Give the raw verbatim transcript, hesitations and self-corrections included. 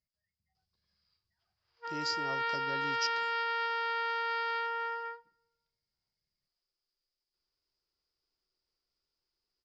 песня алкоголичка.